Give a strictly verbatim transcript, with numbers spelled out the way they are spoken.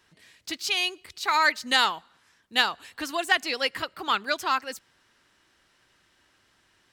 Cha-chink, charge, no. No. Because what does that do? Like, c- come on, real talk. Let's